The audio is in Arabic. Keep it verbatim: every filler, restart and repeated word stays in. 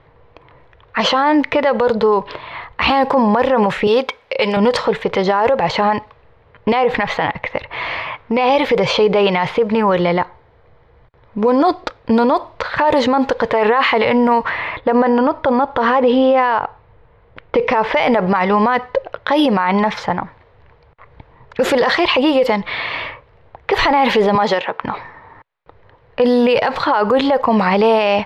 عشان كده برضو أحيانا يكون مرة مفيد إنه ندخل في تجارب عشان نعرف نفسنا أكثر، نعرف إذا الشيء ده يناسبني ولا لا، وننط ننط خارج منطقة الراحة، لأنه لما ننط النطة هذه هي تكافئنا بمعلومات قيمة عن نفسنا. وفي الأخير حقيقة كيف حنعرف إذا ما جربنا؟ اللي أبغى أقول لكم عليه